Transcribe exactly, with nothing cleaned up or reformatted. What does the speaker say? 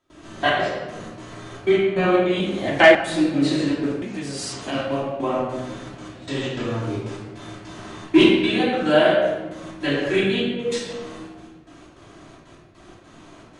If you have any types in message recovery, this is uh, one message recovery. We clear that the credit